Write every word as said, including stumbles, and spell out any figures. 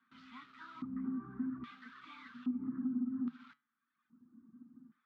J'attends peut-être